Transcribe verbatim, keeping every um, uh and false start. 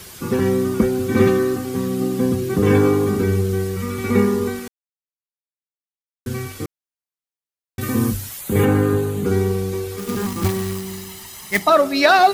E para o viado